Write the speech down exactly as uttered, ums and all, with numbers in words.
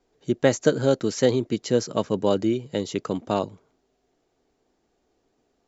he pestered her to send him pictures of her body and she complied